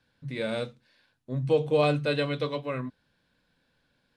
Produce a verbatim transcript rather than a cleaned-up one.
cantidad un poco alta, ya me toca poner